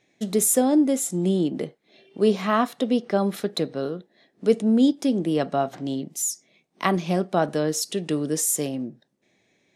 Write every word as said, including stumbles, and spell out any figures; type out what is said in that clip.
To discern this need, we have to be comfortable with meeting the above needs and help others to do the same.